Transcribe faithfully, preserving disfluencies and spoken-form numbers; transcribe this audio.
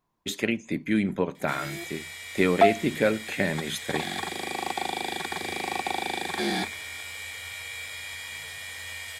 Tra i suoi scritti più importanti: "Theoretical Chemistry.